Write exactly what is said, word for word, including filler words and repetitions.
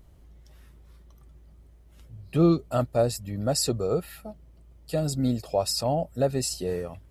deux impasse du Masseboeuf, quinze mille trois cents Laveissière